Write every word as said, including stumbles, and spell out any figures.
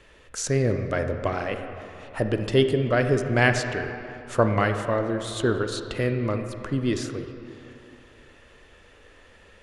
Sam, by the by, had been taken by his master from my father's service ten months previously.